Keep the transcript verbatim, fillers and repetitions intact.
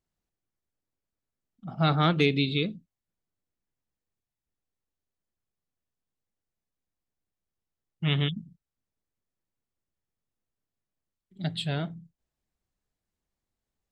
हाँ हाँ, दे दीजिए। हम्म हम्म। अच्छा।